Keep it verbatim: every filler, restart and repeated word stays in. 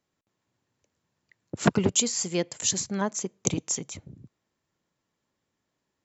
включи свет в шестнадцать тридцать